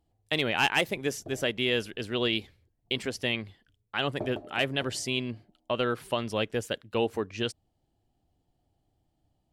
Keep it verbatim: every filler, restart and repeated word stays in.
anyway, I, I think this this idea is is really interesting. I don't think that I've never seen other funds like this that go for just